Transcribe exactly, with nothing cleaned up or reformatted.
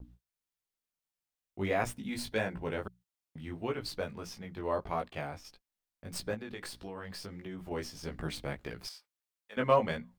We ask that you spend whatever you would have spent listening to our podcast and spend it exploring some new voices and perspectives. In a moment,